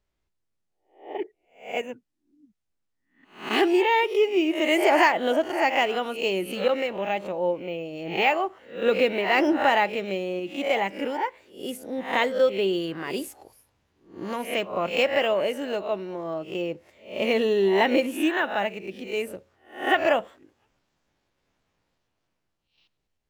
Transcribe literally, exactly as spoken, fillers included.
Eso. Ah, mira qué diferencia. O sea, nosotros acá, digamos que si yo me emborracho o me embriago, lo que me dan para que me quite la cruda es un caldo de mariscos. No sé por qué, pero eso es lo como que el- la medicina para que te quite eso. O sea, pero